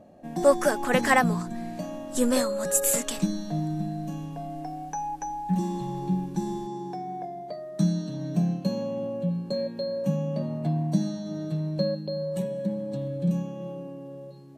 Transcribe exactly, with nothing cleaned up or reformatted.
僕はこれからも夢を持ち続ける。